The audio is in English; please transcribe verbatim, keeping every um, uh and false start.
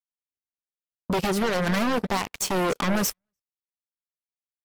Because really, when I look back to almost